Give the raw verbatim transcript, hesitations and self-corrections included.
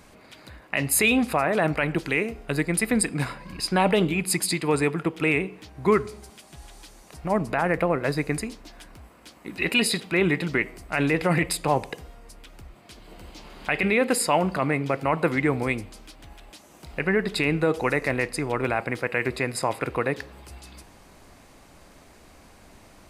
And same file I'm trying to play. As you can see, Snapdragon eight sixty was able to play good. Not bad at all, as you can see. It, at least it played a little bit and later on it stopped. I can hear the sound coming but not the video moving. Let me try to change the codec and let's see what will happen if I try to change the software codec.